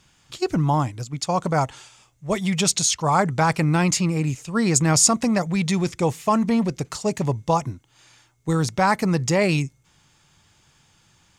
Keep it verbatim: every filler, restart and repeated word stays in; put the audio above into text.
Keep in mind, as we talk about what you just described back in nineteen eighty-three is now something that we do with GoFundMe with the click of a button. Whereas back in the day,